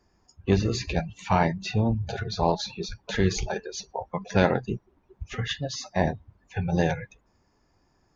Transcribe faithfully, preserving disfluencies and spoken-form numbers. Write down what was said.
Users can fine-tune the results using three sliders for popularity, freshness, and familiarity.